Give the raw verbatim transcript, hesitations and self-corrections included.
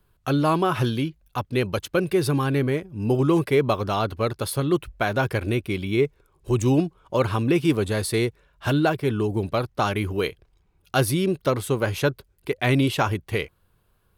علامہ Hilli اپنے بچپن کے زمانے میں مغلوں کے بغداد پر تسلط پیدا کرنے کے لیے ہجوم اور حملے کی وجہ سے حلّہ کے لوگوں پر طاری ہوئے، عظیم ترس و وحشت کے عینی شاہد تھے۔